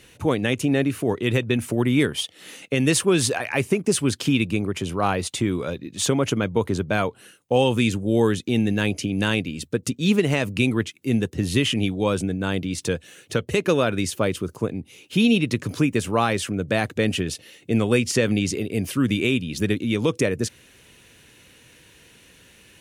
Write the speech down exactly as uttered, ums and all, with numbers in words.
point, nineteen ninety-four, it had been forty years. And this was, I think this was key to Gingrich's rise, too. Uh, so much of my book is about all of these wars in the nineteen nineties. But to even have Gingrich in the position he was in the nineties to, to pick a lot of these fights with Clinton, he needed to complete this rise from the back benches in the late seventies and, and through the eighties. That you looked at it, this